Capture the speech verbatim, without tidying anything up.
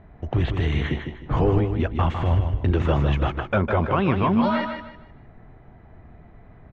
Ook weer tegen. Gooi je afval in de vuilnisbak. Een campagne van...